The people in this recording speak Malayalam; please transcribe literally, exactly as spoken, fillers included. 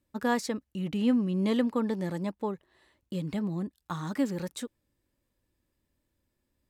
ആകാശം ഇടിയും മിന്നലും കൊണ്ട് നിറഞ്ഞപ്പോൾ എന്റെ മോൻ ആകെ വിറച്ചു.